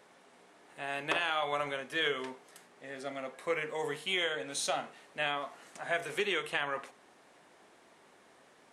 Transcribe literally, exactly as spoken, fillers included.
And now what I'm going to do is I'm going to put it over here in the sun. Now I have the video camera